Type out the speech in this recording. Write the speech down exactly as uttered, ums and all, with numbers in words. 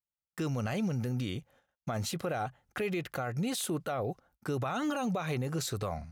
गोमोनाय मोनदों दि मानसिफोरा क्रेडिट कार्डनि सुतआव गोबां रां बाहायनो गोसो दं।